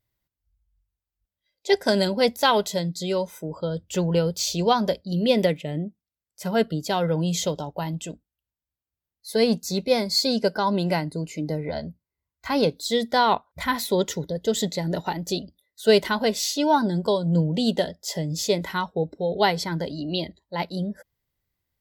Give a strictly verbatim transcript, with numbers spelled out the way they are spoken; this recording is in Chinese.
这可能会造成只有符合主流期望的一面的人才会比较容易受到关注。所以即便是一个高敏感族群的人，他也知道他所处的就是这样的环境，所以他会希望能够努力的呈现他活泼外向的一面，来迎合